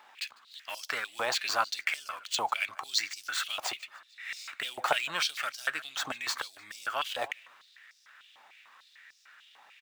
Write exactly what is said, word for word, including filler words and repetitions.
Auch der U S-Gesandte Kellogg zog ein positives Fazit. Der ukrainische Verteidigungsminister Umerov erklärte,